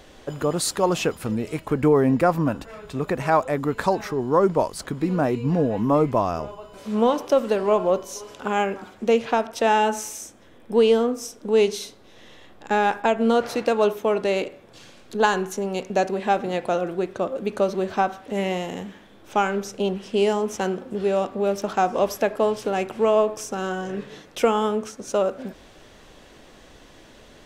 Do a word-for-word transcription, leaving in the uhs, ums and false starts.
Had got a scholarship from the Ecuadorian government to look at how agricultural robots could be made more mobile. Most of the robots are, they have just wheels which uh, are not suitable for the lands in, that we have in Ecuador we call, because we have uh, farms in hills, and we, we also have obstacles like rocks and trunks. So